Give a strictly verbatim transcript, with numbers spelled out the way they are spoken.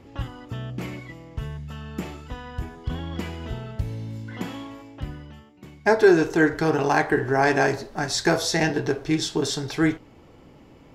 After the third coat of lacquer dried, I, I scuff sanded the piece with some three